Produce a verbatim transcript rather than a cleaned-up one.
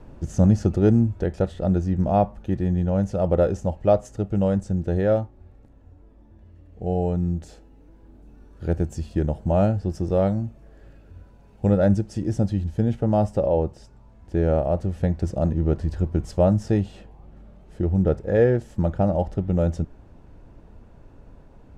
Ist noch nicht so drin. Der klatscht an der sieben ab, geht in die neunzehn, aber da ist noch Platz. Triple neunzehn hinterher. Und rettet sich hier nochmal sozusagen. hunderteinundsiebzig ist natürlich ein Finish beim Master Out. Der Arthur fängt es an über die Triple zwanzig für hundertelf. Man kann auch Triple neunzehn